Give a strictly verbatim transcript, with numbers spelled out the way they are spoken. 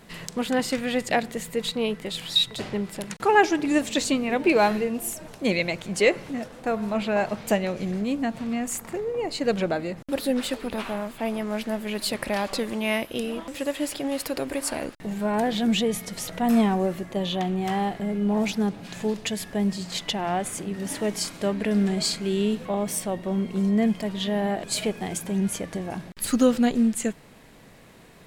Można się wyżyć artystycznie i też w szczytnym celu. Kolażu nigdy wcześniej nie robiłam, więc nie wiem jak idzie. To może ocenią inni, natomiast ja się dobrze bawię. Bardzo mi się podoba. Fajnie można wyżyć się kreatywnie i przede wszystkim jest to dobry cel. Uważam, że jest to wspaniałe wydarzenie. Można twórczo spędzić czas i wysłać dobre myśli osobom innym, także świetna jest ta inicjatywa. Cudowna inicjatywa.